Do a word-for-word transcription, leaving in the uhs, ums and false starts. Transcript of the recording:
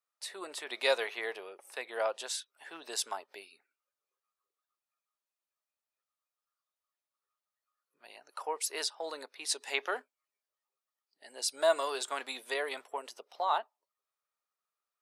two and two together here to figure out just who this might be. But yeah, the corpse is holding a piece of paper, and this memo is going to be very important to the plot.